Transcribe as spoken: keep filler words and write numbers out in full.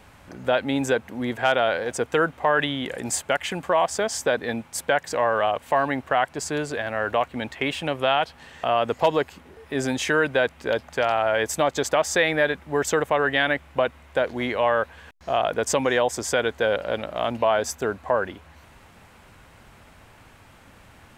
That means that we've had a, it's a third-party inspection process that inspects our uh, farming practices and our documentation of that. Uh, the public is ensured that, that uh, it's not just us saying that it, we're certified organic, but that we are, uh, that somebody else has said it, the, an unbiased third party.